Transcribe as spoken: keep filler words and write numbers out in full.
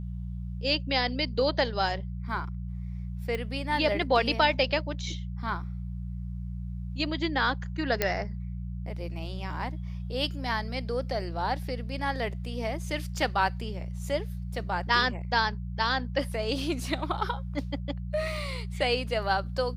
एक म्यान में दो तलवार। हाँ, फिर भी ना ये अपने बॉडी पार्ट है क्या कुछ? हाँ। ये मुझे नाक क्यों लग रहा है? अरे नहीं यार, एक म्यान में दो तलवार, फिर भी ना लड़ती है, सिर्फ चबाती है, सिर्फ चबाती दांत, है। दांत दांत। सही जवाब। सही जवाब। तो